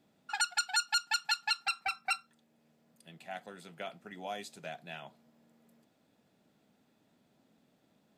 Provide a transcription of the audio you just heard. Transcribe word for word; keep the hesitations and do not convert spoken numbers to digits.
And cacklers have gotten pretty wise to that now.